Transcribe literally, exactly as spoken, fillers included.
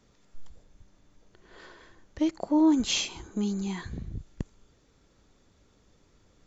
прикончи меня